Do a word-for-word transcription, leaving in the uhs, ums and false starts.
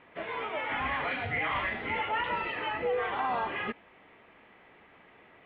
Let's be honest here.